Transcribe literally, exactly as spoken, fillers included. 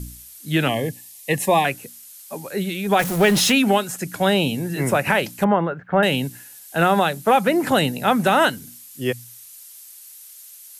You know, it's like, like when she wants to clean, it's mm. like, hey, come on, let's clean. And I'm like, but I've been cleaning. I'm done. Yeah.